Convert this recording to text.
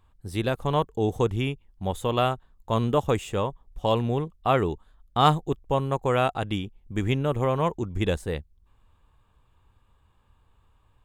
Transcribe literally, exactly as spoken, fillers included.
জিলাখনত ঔষধি, মছলা, কন্দ শস্য, ফল-মূল আৰু আঁহ উৎপন্ন কৰা আদি বিভিন্ন ধৰণৰ উদ্ভিদ আছে।